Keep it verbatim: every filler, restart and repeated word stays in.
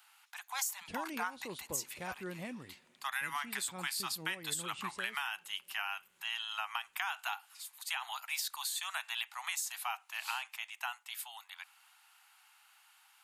Per questo è importante intensificare il dialogo. Torneremo anche su questo aspetto e sulla problematica della mancata, scusiamo, riscossione delle promesse fatte anche di tanti fondi.